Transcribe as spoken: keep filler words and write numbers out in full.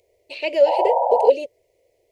حاجة واحدة وتقولي